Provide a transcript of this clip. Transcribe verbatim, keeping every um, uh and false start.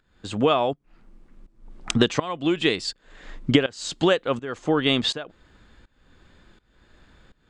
as well. The Toronto Blue Jays get a split of their four-game set.